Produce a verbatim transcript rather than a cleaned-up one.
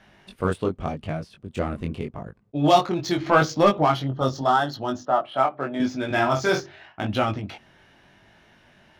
First Look Podcast with Jonathan Capehart. Welcome to First Look, Washington Post Live's one-stop shop for news and analysis. I'm Jonathan Capehart.